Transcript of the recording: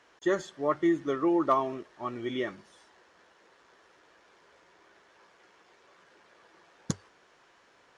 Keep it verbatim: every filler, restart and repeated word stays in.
Just what is the row-down on Williams?